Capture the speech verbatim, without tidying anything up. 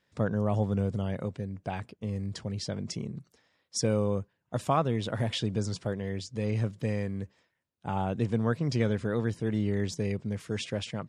partner Rahul Vinod and I opened back in twenty seventeen. So our fathers are actually business partners. They have been uh, they've been working together for over thirty years. They opened their first restaurant